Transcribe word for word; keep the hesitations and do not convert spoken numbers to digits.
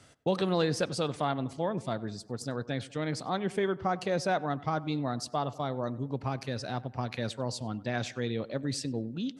Welcome to the latest episode of Five on the Floor on the Five Reasons Sports Network. Thanks for joining us on your favorite podcast app. We're on Podbean, we're on Spotify, we're on Google Podcasts, Apple Podcasts. We're also on Dash Radio every single week.